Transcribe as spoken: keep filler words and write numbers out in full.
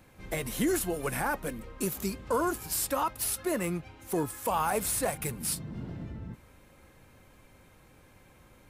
And here's what would happen if the Earth stopped spinning for five seconds.